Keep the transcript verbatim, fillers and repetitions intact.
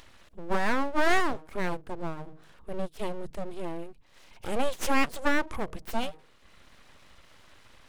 Well, well, growled Bilal, when he came within hearing. Any threats of our property?